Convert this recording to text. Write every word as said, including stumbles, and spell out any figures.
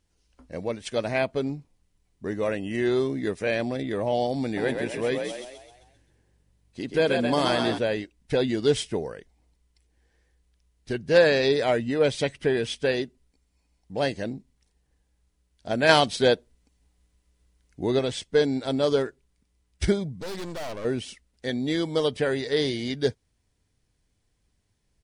and what it's going to happen regarding you, your family, your home, and your interest rates. Keep that in mind as I tell you this story. Today, our U S Secretary of State, Blinken, announced that we're going to spend another two billion dollars in new military aid